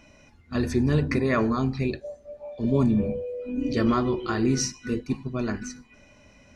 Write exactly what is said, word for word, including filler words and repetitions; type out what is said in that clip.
Al final crea un ángel homónimo, llamado Alice de tipo balance.